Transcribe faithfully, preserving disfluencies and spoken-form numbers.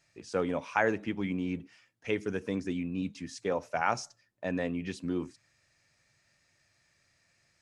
So, you know, hire the people you need, pay for the things that you need to scale fast, and then you just move.